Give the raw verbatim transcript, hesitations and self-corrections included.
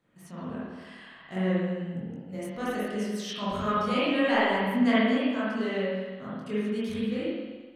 Là. Hem, n'est-ce pas? Est-ce que je comprends bien là la la dynamique entre le entre que vous décrivez?